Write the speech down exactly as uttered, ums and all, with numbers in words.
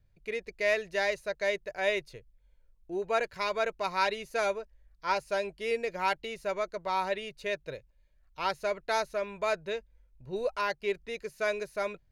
वर्गीकृत कयल जाय सकैत अछि, ऊबड़ खाबड़ पहाड़ीसब आ सङ्कीर्ण घाटीसभक बाहरी क्षेत्र, आ सबटा सम्बद्ध भू आकृतिक सङ्ग समतल भूभाग।